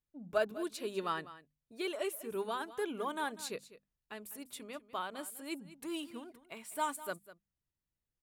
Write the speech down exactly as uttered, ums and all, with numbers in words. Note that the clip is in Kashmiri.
بدبو چھےٚ یوان ییٚلہ أسۍ رُوان تہٕ لونان چھ، امہ سۭتۍ چھ مےٚ پانس سۭتۍ دٕے ہُنٛد احساس سپدان۔